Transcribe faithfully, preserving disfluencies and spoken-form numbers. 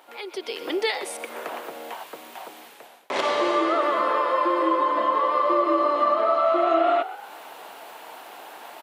Entertainment Desk.